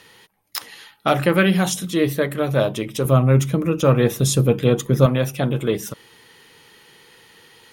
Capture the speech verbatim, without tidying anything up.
Ar gyfer ei hastudiaethau graddedig, dyfarnwyd Cymrodoriaeth y Sefydliad Gwyddoniaeth Cenedlaethol.